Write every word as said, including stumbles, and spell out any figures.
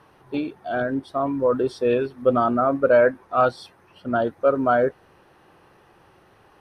And somebody says banana bread, a sniper might